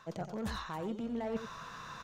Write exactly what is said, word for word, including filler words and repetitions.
था और high beam light